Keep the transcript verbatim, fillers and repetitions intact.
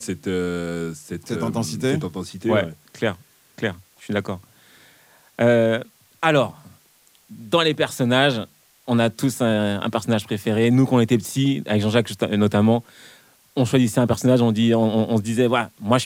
cette, euh, cette, cette intensité. Euh, cette intensité ouais, ouais. Clair, clair, je suis d'accord. Euh, alors, dans les personnages, on a tous un, un personnage préféré. Nous, quand on était petits, avec Jean-Jacques notamment, on choisissait un personnage, on, dit, on, on, on se disait, voilà, moi je